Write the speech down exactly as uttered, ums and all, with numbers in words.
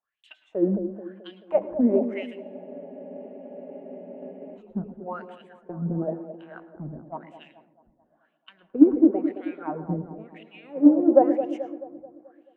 home and get creative. Doesn't work as a standalone app on its own. And the beauty of this program is you can use all of those features